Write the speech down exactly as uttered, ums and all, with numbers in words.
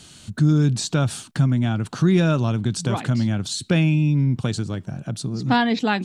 good stuff coming out of Korea, a lot of good stuff right. coming out of Spain, places like that. Absolutely. Spanish language